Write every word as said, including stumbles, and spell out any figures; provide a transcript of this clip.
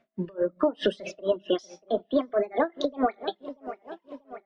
volcó sus experiencias en tiempo de dolor y de muerte.